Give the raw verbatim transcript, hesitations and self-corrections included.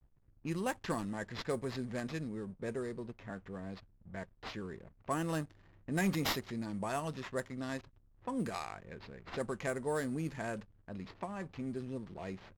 electron microscope was invented, and we were better able to characterize bacteria. Finally, in nineteen sixty-nine, biologists recognized fungi as a separate category, and we've had at least five kingdoms of life